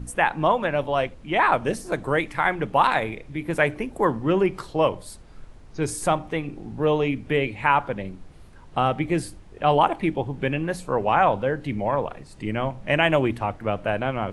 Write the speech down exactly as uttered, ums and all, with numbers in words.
it's that moment of like, yeah, this is a great time to buy, because I think we're really close to something really big happening. Uh, because a lot of people who've been in this for a while, they're demoralized, you know? And I know we talked about that, and I'm not